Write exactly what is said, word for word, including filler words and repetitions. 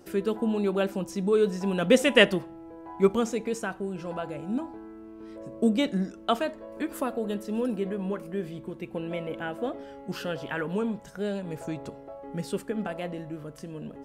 Feuilleton kou moun yo bral font tibo yo dit moun nan baisser tête tout. Yo pense que ça corrigeon bagay. Non. Ou en fait, une fois qu'on gagne ti moun, gen deux modes de vie côté qu'on mène avant ou changer. Alors moi me très mes feuilleton. Mais sauf que me pas garder le devant ti moun.